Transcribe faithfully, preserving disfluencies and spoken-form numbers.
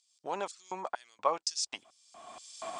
one of whom I am about to speak.